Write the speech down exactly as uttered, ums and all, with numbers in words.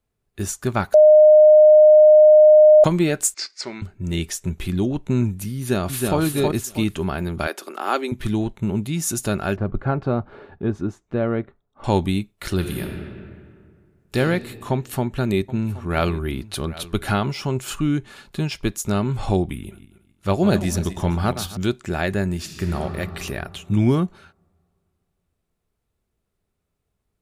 ist gewachsen. Kommen wir jetzt zum nächsten Piloten dieser, dieser Folge. Folge. Es geht um einen weiteren Arwing-Piloten und dies ist ein alter Bekannter. Es ist Derek Hobie Clivian. Derek kommt vom Planeten Ralreed und bekam schon früh den Spitznamen Hobie. Warum er diesen bekommen hat, wird leider nicht genau erklärt. Nur